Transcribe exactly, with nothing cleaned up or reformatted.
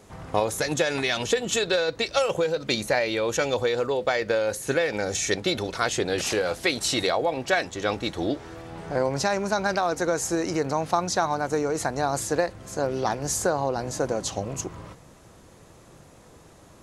好，三战两胜制的第二回合的比赛，由上个回合落败的 Slan 呢选地图，他选的是废弃瞭望站这张地图。哎，我们现在荧幕上看到的这个是一点钟方向哦，那这有一闪电狼 Slan 是蓝色后蓝色的重组。